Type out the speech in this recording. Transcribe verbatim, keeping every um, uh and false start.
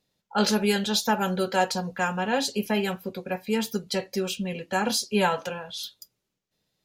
Els avions estaven dotats amb càmeres i feien fotografies d'objectius militars i altres.